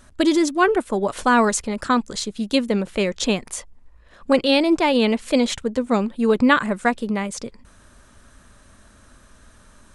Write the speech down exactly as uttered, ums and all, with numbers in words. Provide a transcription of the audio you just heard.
But it is wonderful what flowers can accomplish if you give them a fair chance. When Anne and Diana finished with the room, you would not have recognized it.